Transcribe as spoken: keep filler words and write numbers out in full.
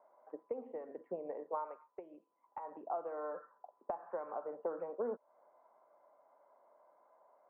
distinction between the Islamic State and the other spectrum of insurgent groups.